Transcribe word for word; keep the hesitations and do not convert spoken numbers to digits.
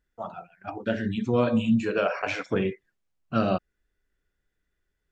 状态了。然后，但是您说您觉得还是会